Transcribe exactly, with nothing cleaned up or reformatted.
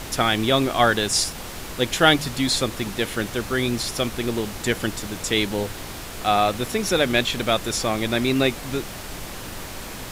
time, young artists, like trying to do something different. They're bringing something a little different to the table. Uh, the things that I mentioned about this song, and I mean, like, the